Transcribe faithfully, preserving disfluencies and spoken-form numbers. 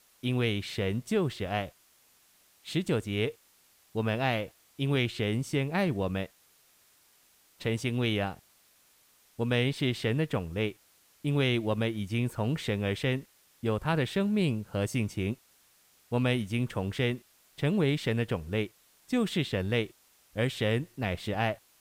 因为神就是爱。十九节，我们爱，因为神先爱我们。晨星卫呀，我们是神的种类，因为我们已经从神而生，有他的生命和性情。我们已经重生，成为神的种类，就是神类，而神乃是爱，